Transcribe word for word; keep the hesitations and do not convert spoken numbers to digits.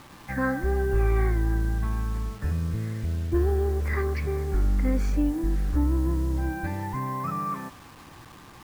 转眼你藏着的幸福